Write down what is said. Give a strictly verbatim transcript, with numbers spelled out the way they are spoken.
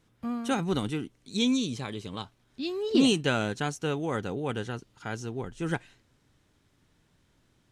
嗯，这还不懂，就是音译一下就行了。音译 need just word word just has word， 就是